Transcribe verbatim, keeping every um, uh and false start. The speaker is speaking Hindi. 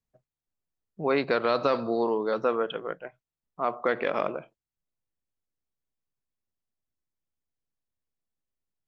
वही कर रहा था, बोर हो गया था बैठे बैठे। आपका क्या हाल है?